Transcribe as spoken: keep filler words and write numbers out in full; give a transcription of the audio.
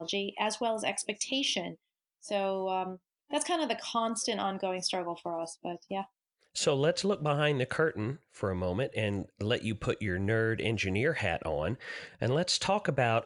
technology as well as expectation. So um, that's kind of the constant ongoing struggle for us, but yeah. So let's look behind the curtain for a moment and let you put your nerd engineer hat on. And let's talk about